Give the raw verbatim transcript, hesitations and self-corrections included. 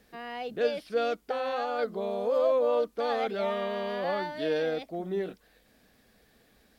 Без святого алтаря, где кумир